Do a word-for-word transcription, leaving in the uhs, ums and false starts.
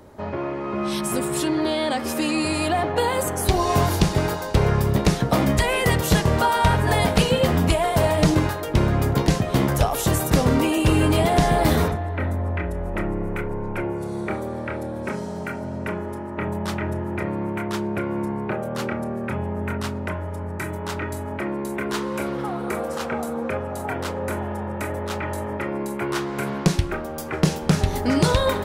Znów przy mnie na chwilę bez słów. Odejdę, przepadnę i wiem, to wszystko minie. No